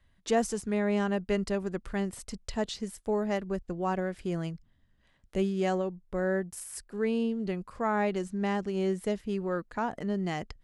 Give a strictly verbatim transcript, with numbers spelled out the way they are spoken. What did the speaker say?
Just as Mariana bent over the prince to touch his forehead with the water of healing, the yellow bird screamed and cried as madly as if he were caught in a net.